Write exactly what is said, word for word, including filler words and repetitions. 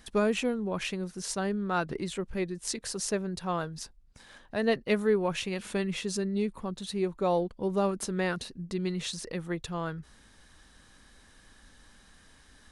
Exposure and washing of the same mud is repeated six or seven times, and at every washing it furnishes a new quantity of gold, although its amount diminishes every time.